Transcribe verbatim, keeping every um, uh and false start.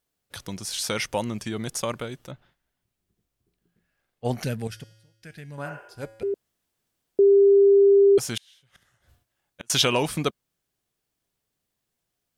Und es ist sehr spannend, hier mitzuarbeiten. Und äh, wo steht der im Moment? Es ist, es ist ein laufender